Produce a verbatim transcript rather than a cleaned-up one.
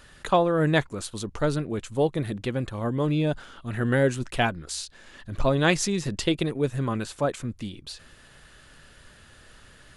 collar or necklace was a present which Vulcan had given to Harmonia on her marriage with Cadmus, and Polynices had taken it with him on his flight from Thebes.